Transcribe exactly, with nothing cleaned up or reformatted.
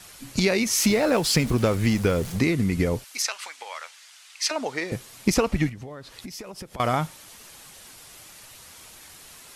E aí, se ela é o centro da vida dele, Miguel, e se ela for embora? E se ela morrer? E se ela pedir o divórcio? E se ela separar?